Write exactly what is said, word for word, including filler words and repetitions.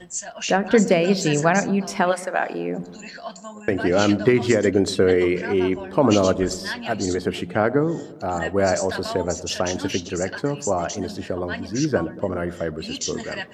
Doctor Deji, why don't you tell us about you? Thank you. I'm Deji Adegunsoye, a pulmonologist at the University of Chicago, uh, where I also serve as the scientific director for our interstitial lung disease and pulmonary fibrosis program.